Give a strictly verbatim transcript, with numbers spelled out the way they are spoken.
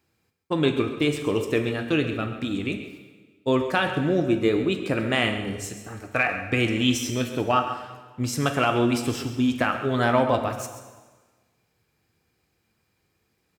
come il grottesco Lo sterminatore di vampiri o il cult movie The Wicker Man del settantatré, bellissimo. Questo qua mi sembra che l'avevo visto su Vita, una roba pazzesca.